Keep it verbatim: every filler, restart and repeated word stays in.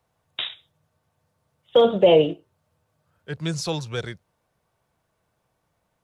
Salisbury. It means Salisbury.